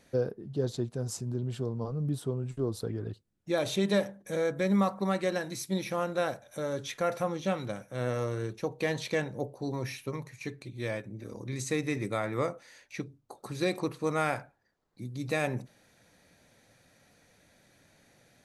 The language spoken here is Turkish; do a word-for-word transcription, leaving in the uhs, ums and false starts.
e, gerçekten sindirmiş olmanın bir sonucu olsa gerek. Ya şeyde e, benim aklıma gelen ismini şu anda e, çıkartamayacağım da e, çok gençken okumuştum. Küçük yani o lisedeydi galiba. Şu Kuzey Kutbu'na giden